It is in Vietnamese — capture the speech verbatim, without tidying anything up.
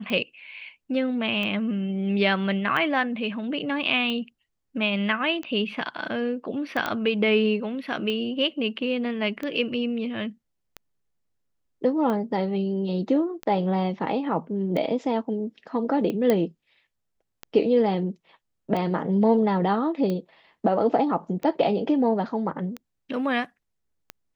Thiệt, nhưng mà, ừm, giờ mình nói lên thì hổng biết nói ai, mà nói thì sợ cũng sợ bị đì, cũng sợ bị ghét này kia nên là cứ im im vậy thôi. Đúng rồi, tại vì ngày trước toàn là phải học, để sao không không có điểm liệt. Kiểu như là, bà mạnh môn nào đó thì bà vẫn phải học tất cả những cái môn bà không mạnh. Đúng rồi đó.